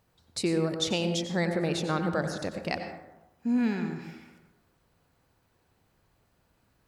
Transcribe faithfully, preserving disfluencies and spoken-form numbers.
to change her information on her birth certificate. Hmm.